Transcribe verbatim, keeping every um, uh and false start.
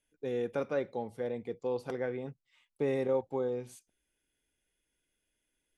eh, trata de confiar en que todo salga bien, pero pues